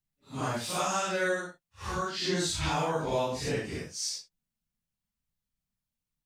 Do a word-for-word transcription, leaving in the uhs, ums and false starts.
My father purchased Powerball tickets.